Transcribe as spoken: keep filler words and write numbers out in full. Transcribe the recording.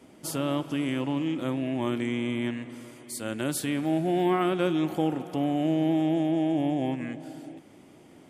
أساطير الأولين سنسمه على الخرطوم